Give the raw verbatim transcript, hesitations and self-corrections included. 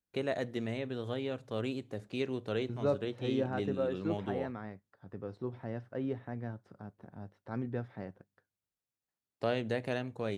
المشكلة قد ما هي بتغير طريقة تفكير وطريقة بالظبط، هي نظرتي هتبقى اسلوب حياة للموضوع. معاك، هتبقى اسلوب حياة في اي حاجة هت... هت... هتتعامل بيها في حياتك. طيب ده كلام كويس.